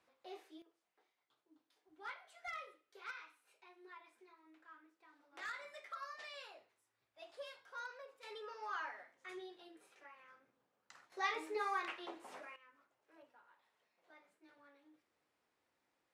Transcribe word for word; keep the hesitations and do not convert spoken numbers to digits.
If you, why don't you guys guess and let us know in the comments down below? Not in the comments. They can't comment anymore. I mean Instagram. Let us know on Instagram. Oh my God. Let us know on Instagram.